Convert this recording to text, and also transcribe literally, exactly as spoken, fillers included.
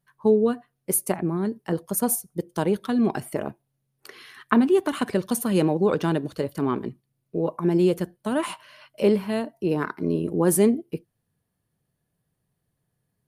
هو استعمال القصص بالطريقة المؤثرة. عملية طرحك للقصة هي موضوع وجانب مختلف تماماً، وعملية الطرح إلها يعني وزن